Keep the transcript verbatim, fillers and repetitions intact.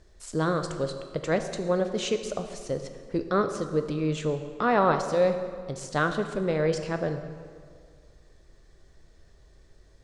This last was addressed to one of the ship's officers, who answered with the usual, "Aye, aye, sir," and started for Mary's cabin.